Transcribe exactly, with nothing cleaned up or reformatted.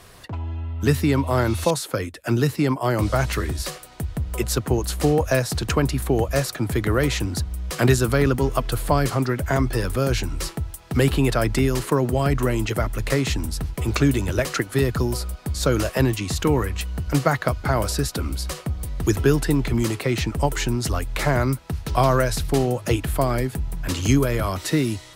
lithium iron phosphate and lithium ion batteries. It supports four S to twenty-four S configurations and is available up to five hundred ampere versions, making it ideal for a wide range of applications, including electric vehicles, solar energy storage, and backup power systems. With built-in communication options like C A N, R S four eighty-five, and U A R T,